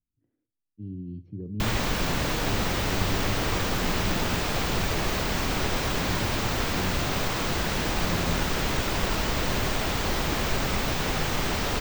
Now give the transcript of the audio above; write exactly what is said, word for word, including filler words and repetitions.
Y si dominas